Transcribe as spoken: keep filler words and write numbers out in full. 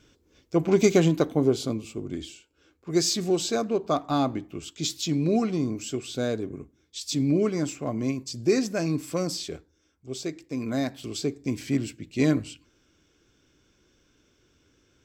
Então, por que que a gente está conversando sobre isso? Porque se você adotar hábitos que estimulem o seu cérebro, estimulem a sua mente desde a infância, você que tem netos, você que tem filhos pequenos,